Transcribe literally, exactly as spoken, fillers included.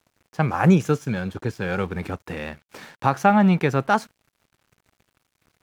참 많이 있었으면 좋겠어요, 여러분의 곁에. 박상아 님께서 따숩